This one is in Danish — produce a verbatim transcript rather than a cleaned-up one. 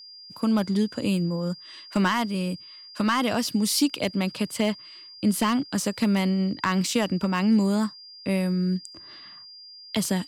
kun måtte lyde på en måde. For mig er det, for mig er det også musik, at man kan tage en sang, og så kan man arrangere den på mange måder. Øhm, altså,